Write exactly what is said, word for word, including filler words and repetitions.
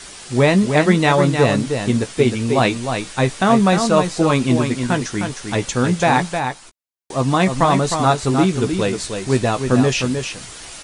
When, when every now and then, then, in the fading light, light I found I myself, myself going into the country, country I turned, I turned back, back of my of promise, my promise not to leave the place, place without, without permission. permission.